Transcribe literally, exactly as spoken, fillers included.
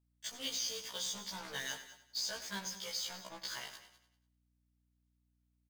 Tous les chiffres sont en heures, sauf indication contraire.